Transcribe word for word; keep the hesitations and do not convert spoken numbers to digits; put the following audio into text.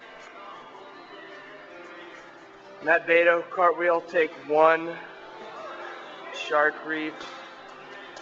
That Beto cartwheel, take one. Shark reef.